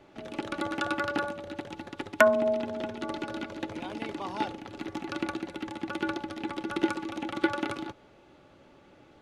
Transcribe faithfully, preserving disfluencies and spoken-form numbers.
यानी बाहर